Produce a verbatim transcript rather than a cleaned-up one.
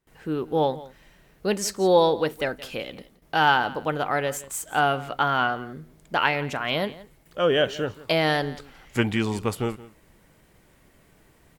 who, well, went to school with their kid, uh, but one of the artists of um, The Iron Giant. Oh, yeah, sure. And Vin Diesel's best movie.